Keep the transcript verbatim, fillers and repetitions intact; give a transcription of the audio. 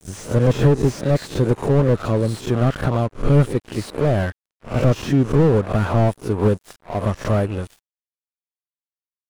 When the shape is next to the corner columns do not come out perfectly square, but are too broad by half the width of our triglyph.